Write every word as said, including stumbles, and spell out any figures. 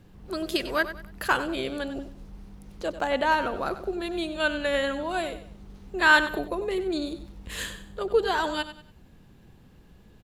มึงคิดว่าครั้งนี้มันจะไปได้หรอวะกูไม่มีเงินเลยเว้ยงานกูก็ไม่มีแล้วกูจะเอาไง